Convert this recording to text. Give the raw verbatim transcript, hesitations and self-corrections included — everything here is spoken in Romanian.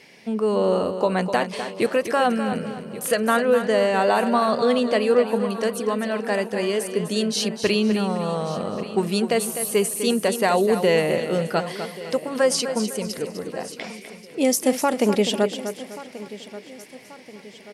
Comentar. Eu cred că semnalul de alarmă în interiorul comunității oamenilor care trăiesc din și prin uh, cuvinte se simte, se aude încă. Tu cum vezi și cum simți lucrurile astea? Este foarte îngrijorător.